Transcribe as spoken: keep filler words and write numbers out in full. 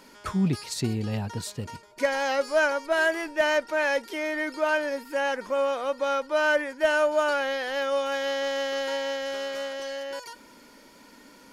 توولێکی سێ لە یادەستەری کە بەبەردە پەکر گوڵ سەرخۆ بەبەردەوە